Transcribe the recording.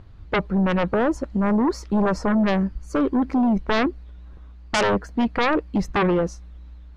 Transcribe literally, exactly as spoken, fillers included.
Por primera vez, la luz y la sombra se utilizan para explicar historias.